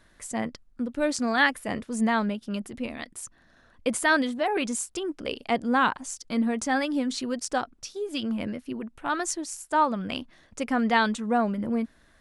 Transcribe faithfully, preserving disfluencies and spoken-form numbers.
accent. The personal accent was now making its appearance. It sounded very distinctly, at last, in her telling him she would stop teasing him if he would promise her solemnly to come down to Rome in the winter.